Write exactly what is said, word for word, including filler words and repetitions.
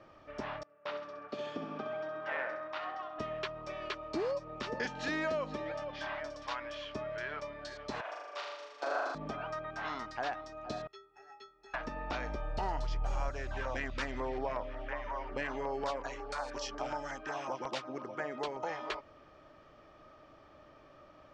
It's Gio. Bang, bang, roll walk. Bang, roll walk. Hey, what you doing right there? Walk, walk, walk with the bang roll.